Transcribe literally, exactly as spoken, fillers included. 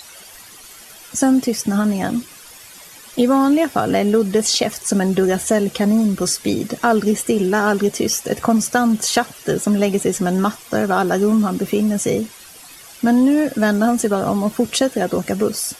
Sen tystnar han igen. I vanliga fall är Luddes käft som en Duracell-kanin på speed. Aldrig stilla, aldrig tyst. Ett konstant chatter som lägger sig som en matta över alla rum han befinner sig i. Men nu vänder han sig bara om och fortsätter att åka buss.